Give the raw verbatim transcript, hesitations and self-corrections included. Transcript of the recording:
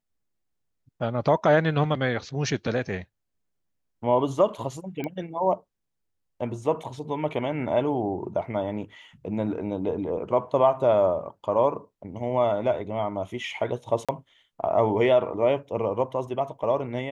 انا اتوقع يعني ان هم ما يخصموش الثلاثه يعني. ما هو بالظبط، خاصة كمان ان هو بالظبط، خاصة هم كمان قالوا ده احنا يعني ان ال- ان ال- ال- الرابطة بعت قرار ان هو لا يا جماعة ما فيش حاجة تخصم، او هي الرابطة الرابطة قصدي بعت قرار ان هي